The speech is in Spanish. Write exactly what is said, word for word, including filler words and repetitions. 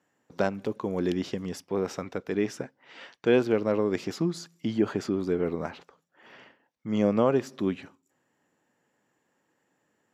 tanto como le dije a mi esposa Santa Teresa, tú eres Bernardo de Jesús y yo Jesús de Bernardo. Mi honor es tuyo.